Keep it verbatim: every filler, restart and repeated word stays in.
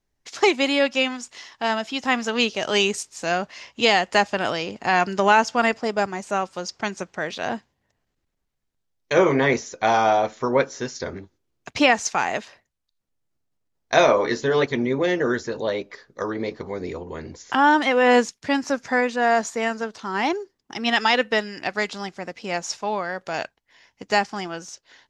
Play video games um, a few times a week at least. So yeah, definitely. Um, the last one I played by myself was Prince of Persia, Oh, nice. Uh, for what system? P S five. Oh, is there like a new one or is it like a remake of one of the old ones? Um, it was Prince of Persia: Sands of Time. I mean, it might have been originally for the P S four, but it definitely was